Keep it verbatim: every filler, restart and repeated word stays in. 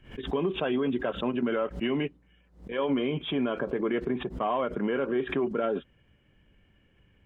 Quando saiu a indicação de melhor filme, realmente na categoria principal, é a primeira vez que o Brasil